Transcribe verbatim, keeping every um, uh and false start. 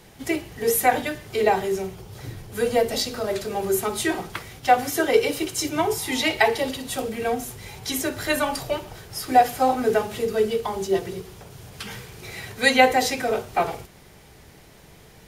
Le sérieux et la raison. Veuillez attacher correctement vos ceintures, car vous serez effectivement sujet à quelques turbulences qui se présenteront sous la forme d'un plaidoyer endiablé. Veuillez attacher correctement... Pardon.